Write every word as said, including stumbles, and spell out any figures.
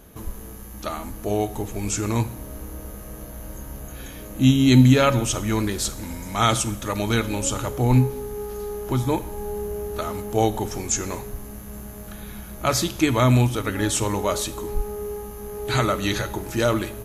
Tampoco funcionó. Y enviar los aviones más ultramodernos a Japón, pues no, tampoco funcionó. Así que vamos de regreso a lo básico, a la vieja confiable.